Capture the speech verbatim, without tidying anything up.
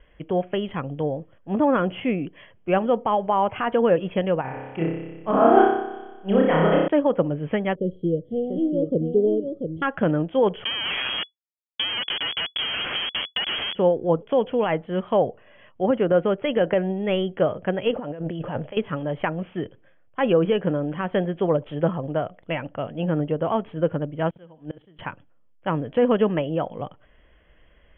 多非常多。我们通常去，比方说包包，它就会有一千六百个。哦，你会想说，哎，最后怎么只剩下这些？因为有很多，它可能做出，说我做出来之后，我会觉得说这个跟那一个，可能 A 款跟 B 款非常的相似。它有一些可能它甚至做了直的横的两个，你可能觉得哦直的可能比较适合我们的市场，这样子最后就没有了。